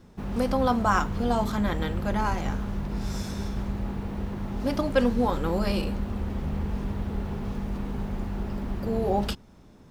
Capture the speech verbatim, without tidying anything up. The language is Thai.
ไม่ต้องลำบากเพื่อเราขนาดนั้นก็ได้อะไม่ต้องเป็นห่วงนะเว้ยกูโอเค